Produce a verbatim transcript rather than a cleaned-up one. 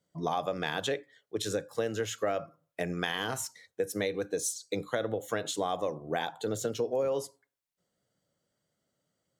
Lava Magic, which is a cleanser, scrub, and mask that's made with this incredible French lava wrapped in essential oils.